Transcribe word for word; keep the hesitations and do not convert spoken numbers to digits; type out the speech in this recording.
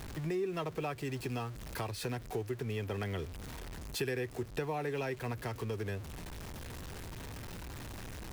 ഇന്ത്യയിൽ നടപ്പിലാക്കിയിരിക്കുന്ന കർശന കോവിഡ് നിയന്ത്രണങ്ങൾ ചിലരെ കുറ്റവാളികളായി കണക്കാക്കുന്നതിന്